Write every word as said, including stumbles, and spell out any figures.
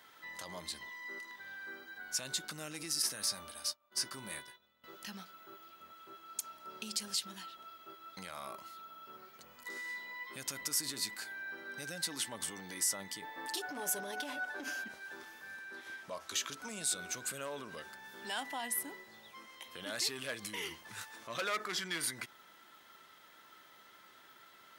Tamam canım. Sen çık Pınar'la gez istersen biraz. Sıkılma evde. Tamam. İyi çalışmalar. Ya. Yatakta sıcacık. Neden çalışmak zorundayız sanki? Gitme o zaman, gel. Bak kışkırtma insanı, çok fena olur bak. Ne yaparsın? Fena şeyler diyorum. Hala kaşınıyorsun.